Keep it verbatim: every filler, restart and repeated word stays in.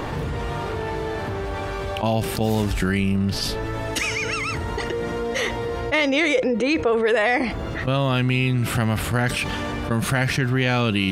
All full of dreams. And you're getting deep over there. Well, I mean, from a fract- from fractured reality